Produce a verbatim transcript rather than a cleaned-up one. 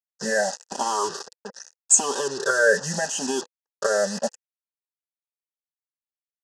Yeah. Um, so, and uh, you mentioned it um,